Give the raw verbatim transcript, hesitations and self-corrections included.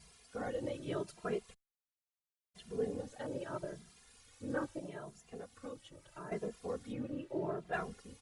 garden that yields quite much bloom as any other. Nothing else can approach it, either for beauty or bounty.